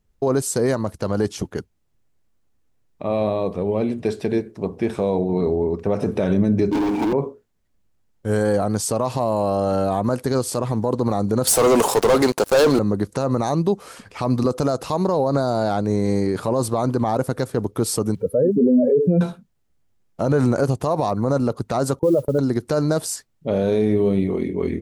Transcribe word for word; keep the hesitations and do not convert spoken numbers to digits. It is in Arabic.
هو لسه ايه ما اكتملتش وكده. اه، طب وهل انت اشتريت بطيخة و- واتبعت التعليمات دي طلعت حلوة؟ إيه يعني الصراحة، عملت كده الصراحة برضه من عند نفس راجل الخضراجي، انت فاهم، لما جبتها من عنده الحمد لله طلعت حمرا، وانا يعني خلاص بقى عندي معرفة كافية بالقصة دي، انت فاهم. اللي نقيتها. انا اللي نقيتها طبعا، ما انا اللي كنت عايز اكلها، فانا اللي جبتها لنفسي. ايوه ايوه ايوه ايوه.